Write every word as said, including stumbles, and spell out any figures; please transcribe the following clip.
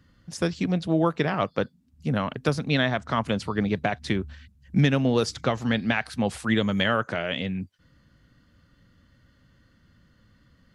It's that humans will work it out. But, you know, it doesn't mean I have confidence we're going to get back to minimalist government, maximal freedom America in